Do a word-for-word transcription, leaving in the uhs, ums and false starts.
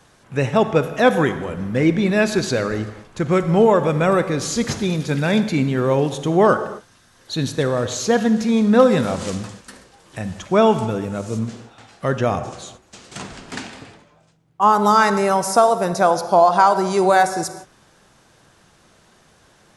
The help of everyone may be necessary to put more of America's sixteen to nineteen-year-olds to work, since there are seventeen million of them, and twelve million of them are jobless. Online, Neil Sullivan tells Paul how the U S is